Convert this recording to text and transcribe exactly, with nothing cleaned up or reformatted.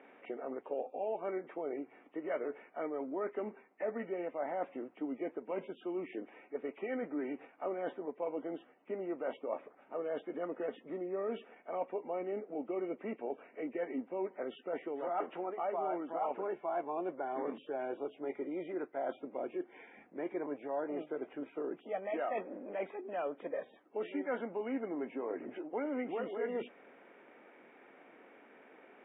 I'm going to call all one hundred twenty together, and I'm going to work them every day if I have to till we get the budget solution. If they can't agree, I'm going to ask the Republicans, give me your best offer. I'm going to ask the Democrats, give me yours, and I'll put mine in. We'll go to the people and get a vote at a special election. Prop twenty-five, Prop twenty-five on the ballot mm-hmm. says, let's make it easier to pass the budget, make it a majority mm-hmm. instead of two-thirds. Yeah, Meg, yeah. Said, Meg said no to this. Well, she doesn't believe in the majority. One of the things what, she said is...